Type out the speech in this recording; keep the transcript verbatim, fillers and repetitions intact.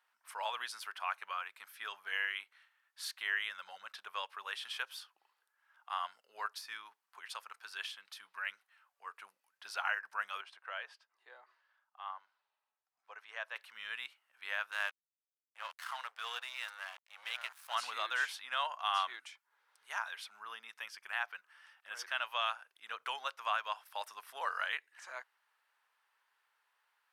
for all the reasons we're talking about, it can feel very scary in the moment to develop relationships, um, or to put yourself in a position to bring, or to desire to bring others to Christ. Yeah. Um, but if you have that community, if you have that, you know, accountability, and that you make yeah, it fun with huge. others, you know, um, huge. yeah, there's some really neat things that can happen. And right. it's kind of, uh, you know, don't let the volleyball fall to the floor, right? Exactly.